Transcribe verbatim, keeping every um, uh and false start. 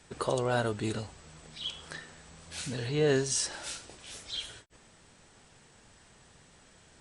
The Colorado beetle. There he is.